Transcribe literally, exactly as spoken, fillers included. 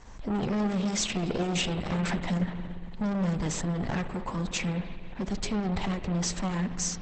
In the early history of Asia and Africa, nomadism and agriculture are the two antagonist facts.